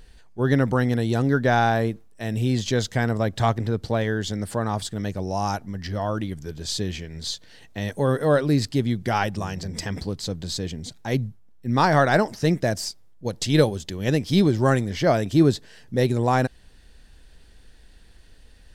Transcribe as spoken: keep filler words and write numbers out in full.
we're going to bring in a younger guy, and he's just kind of like talking to the players, and the front office is going to make a lot, majority of the decisions, and, or or at least give you guidelines and templates of decisions. I, in my heart, I don't think that's what Tito was doing. I think he was running the show. I think he was making the line.